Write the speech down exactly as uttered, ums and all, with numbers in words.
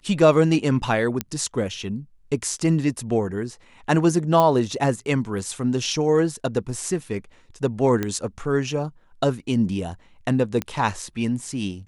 He governed the empire with discretion, extended its borders, and was acknowledged as empress from the shores of the Pacific to the borders of Persia, of India, and of the Caspian Sea.